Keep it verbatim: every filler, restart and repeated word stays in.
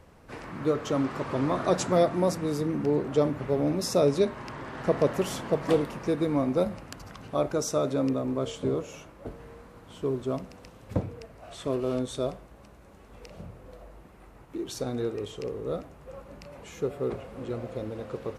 Dört cam kapanma. Açma yapmaz bizim bu cam kapamamız. Sadece kapatır. Kapıları kilitlediğim anda arka sağ camdan başlıyor. Sol cam. Sonra ön sağ. Bir saniyeden sonra şoför camı kendine kapatır.